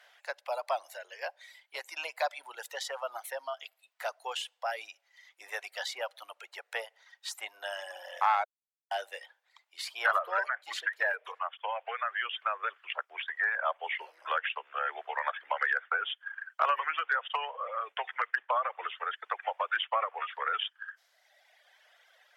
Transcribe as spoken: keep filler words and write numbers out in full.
κάτι παραπάνω θα έλεγα, γιατί λέει κάποιοι βουλευτές έβαλαν θέμα, κακώς πάει η διαδικασία από τον ΟΠΕΚΕΠΕ στην ΑΔΕ. Ισχύει Καλά, αυτό δεν ακούστηκε τον αυτό από ένα-δύο συναδέλφους ακούστηκε, από όσο τουλάχιστον εγώ μπορώ να θυμάμαι για χθες. Αλλά νομίζω ότι αυτό ε, το έχουμε πει πάρα πολλές φορές και το έχουμε απαντήσει πάρα πολλές φορές.